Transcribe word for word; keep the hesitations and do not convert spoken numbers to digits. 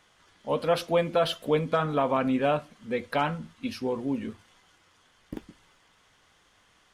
Otras cuentas cuentan la vanidad de Kan y su orgullo.